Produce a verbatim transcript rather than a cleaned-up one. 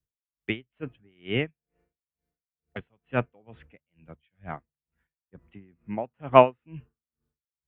B Z W, es hat sich ja da was geändert. Schau her. Ich habe die Maus heraus,